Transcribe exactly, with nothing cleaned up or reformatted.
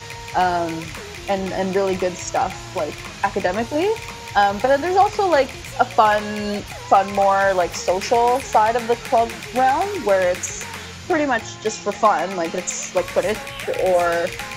um, and, and really good stuff, like, academically. Um, but then there's also, like, a fun, fun, more, like, social side of the club realm, where it's pretty much just for fun, like, it's, like, Quidditch or